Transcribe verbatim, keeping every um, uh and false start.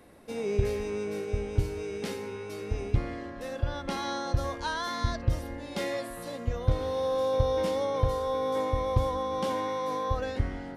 derramado a tus pies, Señor.